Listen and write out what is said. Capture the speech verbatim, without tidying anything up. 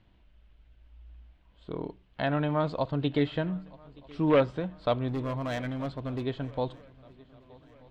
so anonymous authentication true আছে, so আপনি যদি কখনো অ্যানোনিমাস অথেন্টিকেশন ফলস